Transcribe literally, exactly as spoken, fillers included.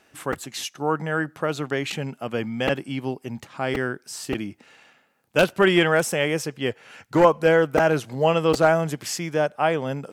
for its extraordinary preservation of a medieval entire city. That's pretty interesting. I guess if you go up there, that is one of those islands. If you see that island,